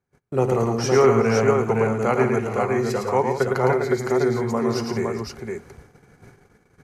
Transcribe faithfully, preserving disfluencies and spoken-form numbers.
La traducció hebrea del comentari del Rabí Jacob encara existeix en un manuscrit.